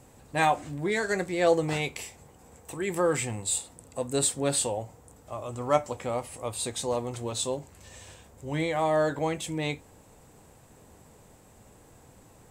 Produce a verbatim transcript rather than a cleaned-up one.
Now, we are going to be able to make three versions of this whistle, uh, of the replica of six eleven's whistle. We are going to make